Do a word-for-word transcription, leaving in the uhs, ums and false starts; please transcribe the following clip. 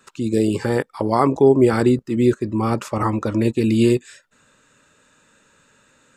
की गई हैं। अवाम को मियारी तिबी खिदमात फ़राहम करने के लिए